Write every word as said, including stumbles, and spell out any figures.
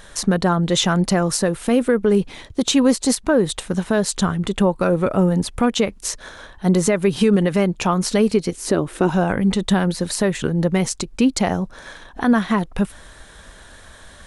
Madame de Chantelle so favourably that she was disposed for the first time to talk over Owen's projects, and as every human event translated itself for her into terms of social and domestic detail, Anna had